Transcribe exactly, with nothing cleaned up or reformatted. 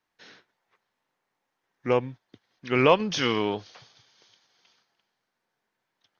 럼, 럼주.